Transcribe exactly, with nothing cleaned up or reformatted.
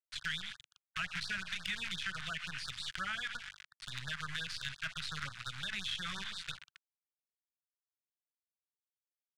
screen. Like I said at the beginning, be sure to like and subscribe so you never miss an episode of the many shows that